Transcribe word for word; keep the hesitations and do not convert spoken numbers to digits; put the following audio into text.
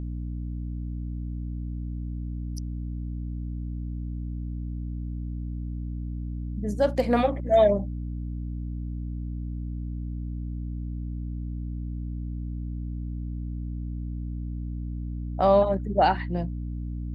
بالظبط، احنا ممكن اه. اه تبقى احلى.